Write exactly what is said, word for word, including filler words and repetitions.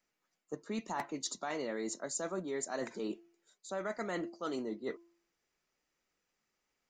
The pre-packaged binaries are several years out of date, so I recommend cloning their git.